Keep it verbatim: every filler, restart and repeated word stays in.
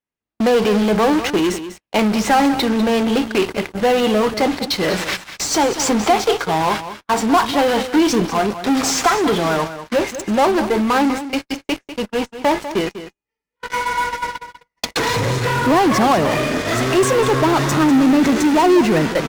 Made in laboratories and designed to remain liquid at very low temperatures. So synthetic oil has a much lower freezing point than standard oil. Yes, lower than minus fifty-six degrees Celsius. Great oil. Isn't it about time we made a deodorant that